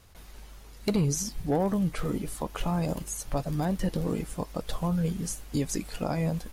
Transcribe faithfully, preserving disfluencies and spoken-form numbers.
It is voluntary for clients but mandatory for attorneys if the client